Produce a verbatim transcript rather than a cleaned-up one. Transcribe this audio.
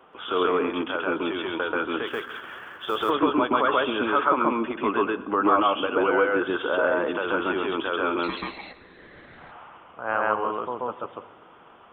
facility in two thousand two, two thousand six. So, so suppose my, my question is, how come people did, were not made aware of this uh, in two thousand two and two thousand three? Well, well, I suppose that's a